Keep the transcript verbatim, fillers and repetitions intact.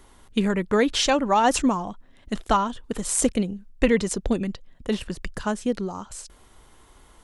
He heard a great shout arise from all, and thought with a sickening, bitter disappointment that it was because he had lost.